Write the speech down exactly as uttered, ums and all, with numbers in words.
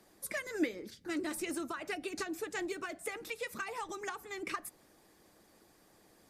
keine Milch. Wenn das hier so weitergeht, dann füttern wir bald sämtliche frei herumlaufenden Katzen.